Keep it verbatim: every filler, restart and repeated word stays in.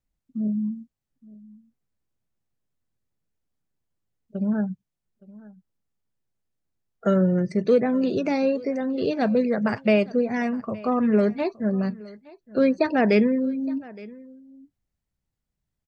Ừm, đúng rồi. Ờ, thì tôi đang nghĩ đây, tôi đang nghĩ là bây giờ bạn bè tôi ai cũng có con lớn hết rồi mà. Tôi chắc là đến